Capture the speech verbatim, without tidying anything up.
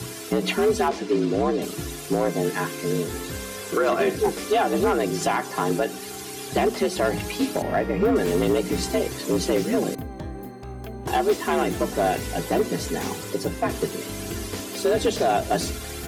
And it turns out to be morning more than afternoons. Really? Yeah, there's not an exact time, but dentists are people, right? They're human, and they make mistakes. And you say, really? Every time I book a, a dentist now, it's affected me. So that's just a, a